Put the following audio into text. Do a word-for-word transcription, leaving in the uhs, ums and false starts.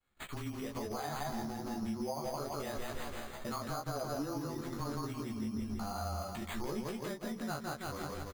We we at the last moment we lost our guest, and on top of that, we'll be uh, Detroit. I think not Detroit.